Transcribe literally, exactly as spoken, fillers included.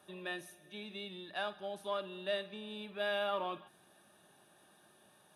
المسجد الأقصى الذي باركنا